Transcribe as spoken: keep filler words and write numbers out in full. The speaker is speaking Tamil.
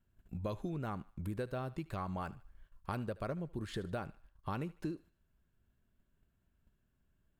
பகூனாம் விததாதி காமான். அந்த பரமபுருஷர்தான் அனைத்து